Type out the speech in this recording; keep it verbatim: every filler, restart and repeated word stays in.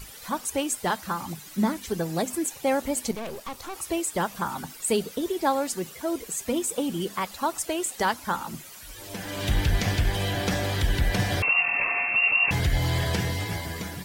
Talkspace dot com. Match with a licensed therapist today at Talkspace dot com. Save eighty dollars with code space eighty at Talkspace dot com.